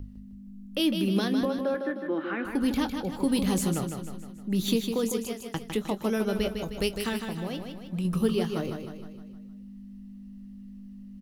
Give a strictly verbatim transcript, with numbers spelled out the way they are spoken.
এই বিমানবন্দৰটোত বহাৰ সুবিধা অসুবিধাজনক, বিশেষকৈ যেতিয়া যাত্ৰীসকলৰ বাবে অপেক্ষাৰ সময় দীঘলীয়া হয়।